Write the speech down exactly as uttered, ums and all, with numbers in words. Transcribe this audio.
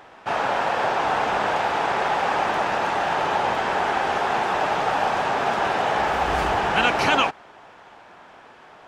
And I cannot